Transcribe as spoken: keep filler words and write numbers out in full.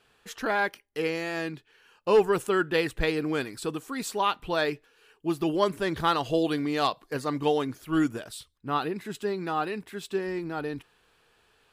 track and over a third day's pay and winning. So the free slot play was the one thing kind of holding me up as I'm going through this. Not interesting, not interesting, not interesting.